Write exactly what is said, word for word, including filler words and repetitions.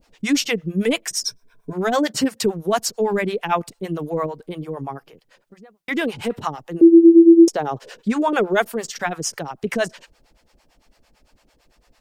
You should mix relative to what's already out in the world in your market. For example, if you're doing hip hop and style, you want to reference Travis Scott because